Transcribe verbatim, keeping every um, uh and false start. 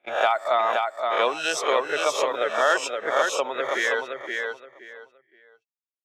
Dot com. Go to the store, pick up some of their merch, pick up some of their beers.